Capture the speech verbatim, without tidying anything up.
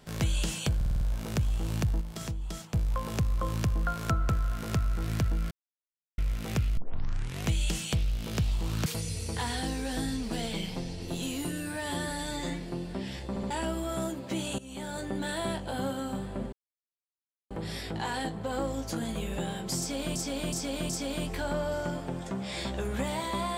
I bolt when your arms take, take, take, take hold around.